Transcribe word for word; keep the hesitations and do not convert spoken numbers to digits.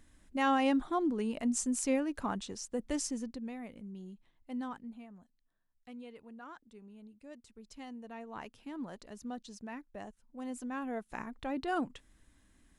Now I am humbly and sincerely conscious that this is a demerit in me, and not in Hamlet. And yet it would not do me any good to pretend that I like Hamlet as much as Macbeth, when as a matter of fact I don't.